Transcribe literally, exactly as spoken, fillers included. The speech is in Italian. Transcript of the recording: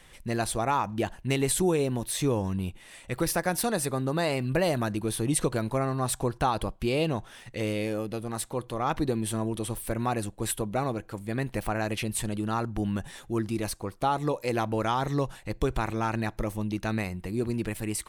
nella sua rabbia, nelle sue emozioni. E questa canzone secondo me è emblema di questo disco che ancora non ho ascoltato appieno, e ho dato un ascolto rapido e mi sono voluto soffermare su questo brano perché ovviamente fare la recensione di un album vuol dire ascoltarlo, elaborarlo e poi parlarne approfonditamente. Io quindi preferisco